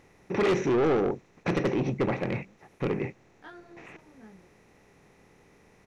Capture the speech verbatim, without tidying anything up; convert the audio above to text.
プレスをカチャカチャいじってましたね、それで。ああ、そうなんです。